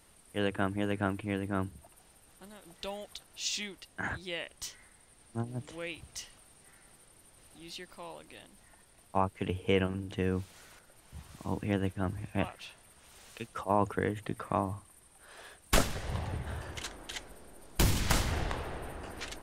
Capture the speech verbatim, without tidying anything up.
Here they come, here they come, here they come. Oh, no, don't shoot yet. What? Wait. Use your call again. Oh, I could have hit them too. Oh, here they come. Here. Watch. Good call, Chris. Good call.